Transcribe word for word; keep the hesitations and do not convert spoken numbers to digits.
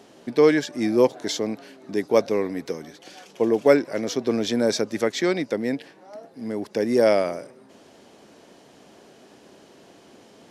dormitorios y dos que son de cuatro dormitorios, por lo cual a nosotros nos llena de satisfacción y también me gustaría